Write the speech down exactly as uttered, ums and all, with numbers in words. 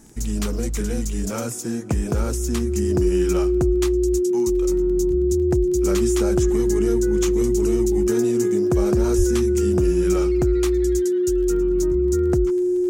Gina mekele gina se gina se gimela buta la vista chikwe guregu chikwe guregu beni rugimpa na se gimela